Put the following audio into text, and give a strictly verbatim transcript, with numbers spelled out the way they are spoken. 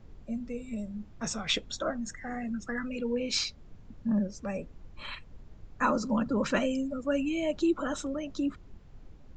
And then I saw a ship star in the sky, and I was like, I made a wish. And it was like, I was going through a phase. I was like, yeah, keep hustling, keep